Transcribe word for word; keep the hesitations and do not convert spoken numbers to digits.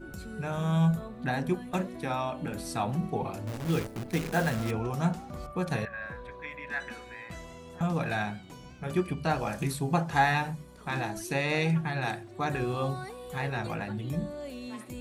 Nó đã giúp ích cho đời sống của những người khiếm thị rất là nhiều luôn á. Có thể là trước khi đi ra đường này, nó gọi là nó giúp chúng ta gọi là đi xuống bậc thang, hay là xe, hay là qua đường, hay là gọi là những